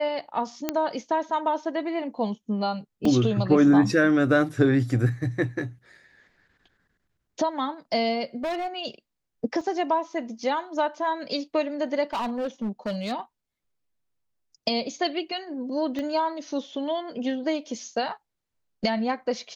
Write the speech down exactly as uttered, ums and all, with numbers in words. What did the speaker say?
aslında istersen bahsedebilirim konusundan hiç Olur, spoiler duymadıysan. içermeden tabii ki de. Tamam. Eee, böyle, hani, kısaca bahsedeceğim. Zaten ilk bölümde direkt anlıyorsun bu konuyu. Eee, işte, bir gün bu dünya nüfusunun yüzde ikisi, yani yaklaşık